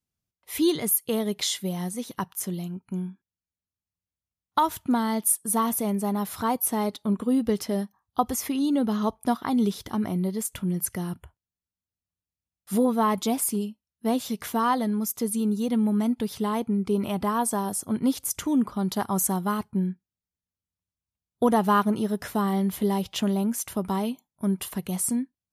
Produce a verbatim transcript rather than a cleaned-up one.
fiel es Erik schwer, sich abzulenken. Oftmals saß er in seiner Freizeit und grübelte, ob es für ihn überhaupt noch ein Licht am Ende des Tunnels gab. Wo war Jessie? Welche Qualen musste sie in jedem Moment durchleiden, den er dasaß und nichts tun konnte, außer warten? Oder waren ihre Qualen vielleicht schon längst vorbei und vergessen?